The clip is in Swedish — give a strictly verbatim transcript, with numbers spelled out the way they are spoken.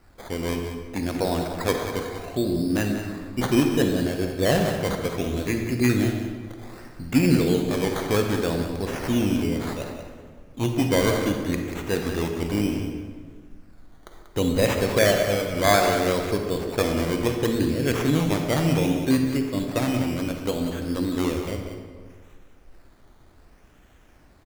Det var dina barns prestation, men i slutändan är det deras prestationer, inte dina. Din roll är att följa dem på sin resa, inte deras uppgift att ställa dig till din. De bästa chefer, lärare och fotbollstränare definierar sin någon framgång utifrån framgången med dem som de lever.